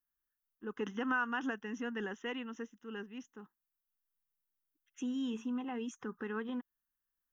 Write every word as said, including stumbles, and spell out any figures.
lo que llama más la atención de la serie, no sé si tú la has visto. Sí, sí me la he visto, pero oye,